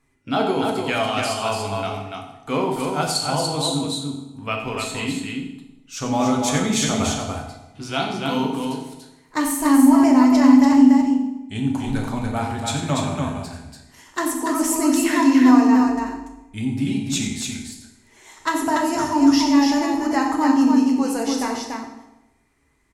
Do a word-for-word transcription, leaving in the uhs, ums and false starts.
نگفت که اصحاب نه، گفت اصحاب سوء. و پرسید شما را چه می شود؟ زن گفت از سرما به رنج اندریم. این کودکان بهر چه نالند؟ از گرسنگی همین نالند. این دیگ چیست؟ از برای خاموش کردن کودکان این دیگ گذاشتم.